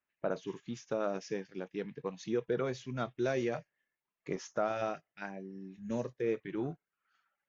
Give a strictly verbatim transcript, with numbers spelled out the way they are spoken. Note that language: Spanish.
para surfistas es relativamente conocido, pero es una playa que está al norte de Perú,